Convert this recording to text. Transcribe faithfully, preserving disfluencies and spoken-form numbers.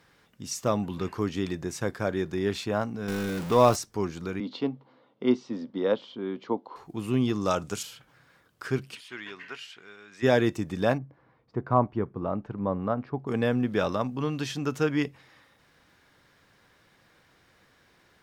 İstanbul'da, Kocaeli'de, Sakarya'da yaşayan e, doğa sporcuları için eşsiz bir yer. E, çok uzun yıllardır, kırk küsur yıldır e, ziyaret edilen, işte kamp yapılan, tırmanılan çok önemli bir alan. Bunun dışında tabii